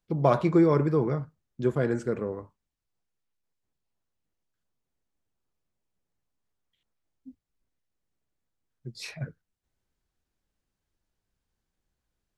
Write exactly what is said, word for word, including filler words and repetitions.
तो बाकी कोई और भी तो होगा जो फाइनेंस कर रहा होगा। अच्छा।